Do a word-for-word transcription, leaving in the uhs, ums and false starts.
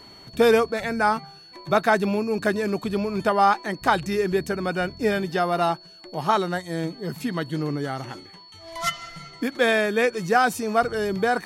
toyrewɓe enda bakaji muɗum kañum e nokkuji muɗum tawa en kalti e mbiyeteɗo madan Irene Diawara o haalanan en fi majjuno no yara hande ɓiɓɓe leyɗe jaasi warɓe mberka